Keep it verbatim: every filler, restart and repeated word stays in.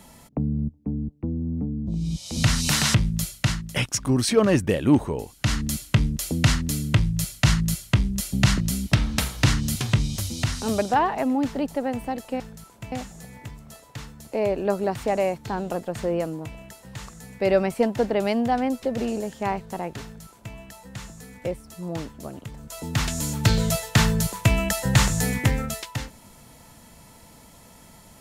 Excursiones de lujo. En verdad es muy triste pensar que eh, los glaciares están retrocediendo, pero me siento tremendamente privilegiada de estar aquí. Es muy bonito.